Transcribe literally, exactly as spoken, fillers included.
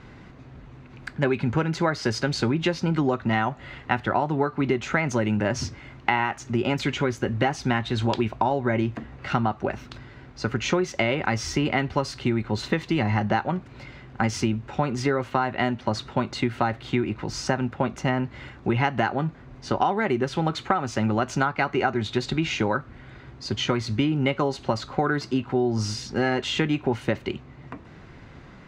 that we can put into our system. So we just need to look now, after all the work we did translating this, at the answer choice that best matches what we've already come up with. So for choice A, I see n plus q equals fifty. I had that one. I see zero point zero five n plus zero point two five q equals seven point one zero. We had that one. So already this one looks promising, but let's knock out the others just to be sure. So choice B, nickels plus quarters equals, uh, it should equal fifty.